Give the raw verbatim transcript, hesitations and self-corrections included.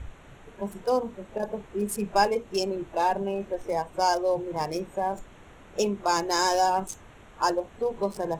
Casi todos los platos principales tienen carne, ya sea asado, milanesas, empanadas, a los tucos, a las